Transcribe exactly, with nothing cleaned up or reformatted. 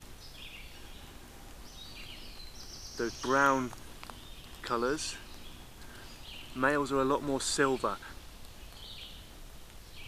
those brown colours. Males are a lot more silver.